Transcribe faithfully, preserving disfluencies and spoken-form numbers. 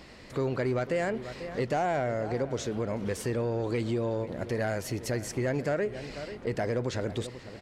egunkari batean, eta gero, pues, bueno, bezero gehiago atera zitzaizkidan eta horri, eta gero, pues, agertuz.